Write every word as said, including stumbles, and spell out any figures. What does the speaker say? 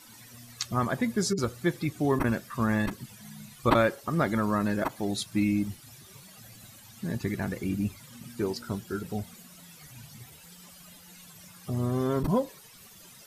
Um, I think this is a fifty-four minute print, but I'm not going to run it at full speed. I'm going to take it down to eighty. It feels comfortable. Um, oh,